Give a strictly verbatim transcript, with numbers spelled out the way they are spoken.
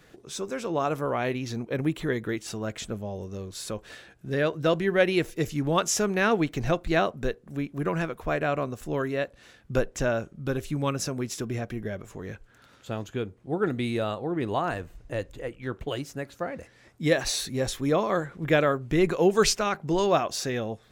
So there's a lot of varieties, and, and we carry a great selection of all of those. So they'll they'll be ready. If if you want some now, we can help you out, but we, we don't have it quite out on the floor yet. But uh, but if you wanted some, we'd still be happy to grab it for you. Sounds good. We're gonna be uh, we're gonna be live at, at your place next Friday. Yes, yes, we are. We got our big overstock blowout sale